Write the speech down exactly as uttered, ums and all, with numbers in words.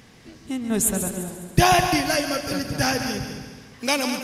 Daddy, like my daddy.